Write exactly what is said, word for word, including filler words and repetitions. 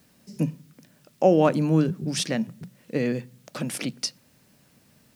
over imod Rusland øh, konflikt.